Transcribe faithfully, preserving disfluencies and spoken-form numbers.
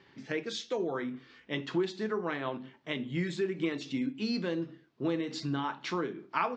take a story and twist it around and use it against you, even when it's not true. I